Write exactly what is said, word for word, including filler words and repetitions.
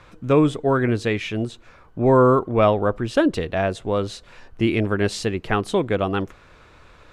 those organizations were well represented, as was the Inverness City Council. Good on them.